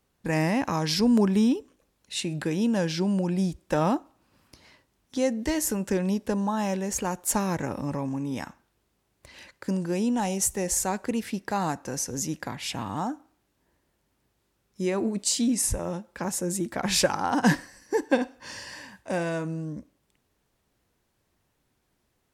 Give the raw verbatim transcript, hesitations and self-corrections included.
Re, a jumuli și găină jumulită e des întâlnită mai ales la țară în România. Când găina este sacrificată, să zic așa, e ucisă, ca să zic așa, um,